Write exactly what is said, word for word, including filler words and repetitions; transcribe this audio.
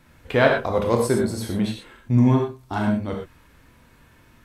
kehrt, aber trotzdem ist es für mich nur ein